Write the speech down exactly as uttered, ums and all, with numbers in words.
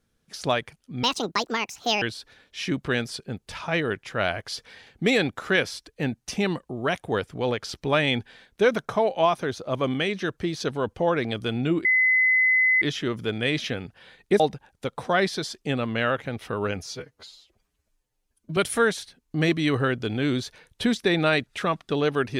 like matching bite marks, hairs, shoe prints, and tire tracks. Me and Chris and Tim Reckworth will explain. They're the co-authors of a major piece of reporting of the new issue of The Nation. It's called The Crisis in American Forensics. But first, maybe you heard the news. Tuesday night, Trump delivered his